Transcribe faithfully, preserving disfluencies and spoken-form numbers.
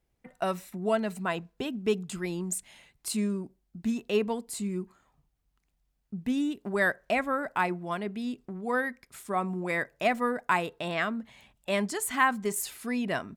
of one of my big, big dreams to be able to be wherever I want to be, work from wherever I am, and just have this freedom